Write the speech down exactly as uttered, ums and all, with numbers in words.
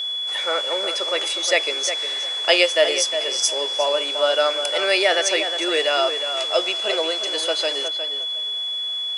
Huh, it only took like a few seconds. I guess that is because it's low quality, but um, anyway, yeah, that's how you do it. Uh, I'll be putting a link to this website in the